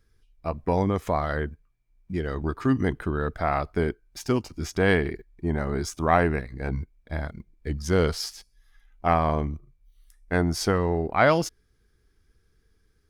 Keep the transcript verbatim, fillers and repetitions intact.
a bona fide, you know, recruitment career path that still to this day, you know, is thriving and, and exists. Um, and so I also